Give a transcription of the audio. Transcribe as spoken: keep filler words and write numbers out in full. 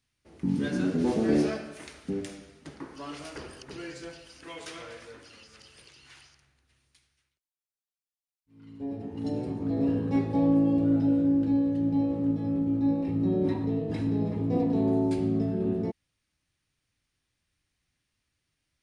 Reza, Reza, Reza, Reza,